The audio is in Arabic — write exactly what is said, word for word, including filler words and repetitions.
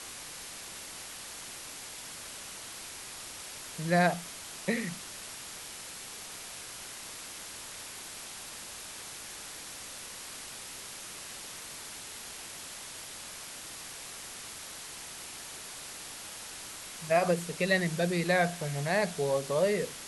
لا. لا بس كيليان امبابي لعب في موناكو وهو صغير.